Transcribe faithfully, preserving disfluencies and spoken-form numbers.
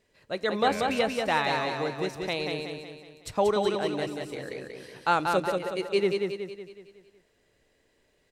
Like there like must, there must be a style, style where this pain is totally, totally unnecessary. unnecessary. Um, so, um, so it, it, it is. It is